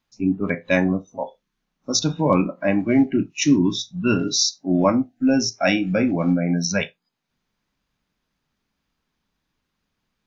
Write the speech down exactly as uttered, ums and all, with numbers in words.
into rectangular form. First of all, I am going to choose this one plus I by one minus I.